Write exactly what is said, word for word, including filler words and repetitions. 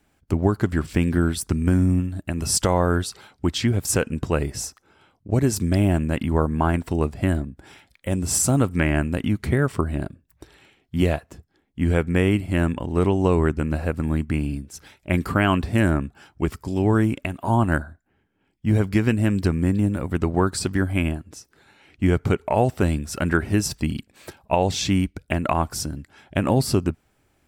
the work of your fingers, the moon and the stars, which you have set in place. What is man that you are mindful of him, and the Son of Man that you care for him? Yet you have made him a little lower than the heavenly beings, and crowned him with glory and honor. You have given him dominion over the works of your hands. You have put all things under his feet, all sheep and oxen, and also the